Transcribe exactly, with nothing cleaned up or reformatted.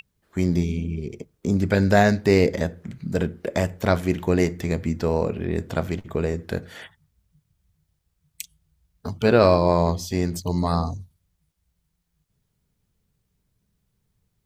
Quindi indipendente è, è tra virgolette, capito? Tra virgolette. Però sì, insomma,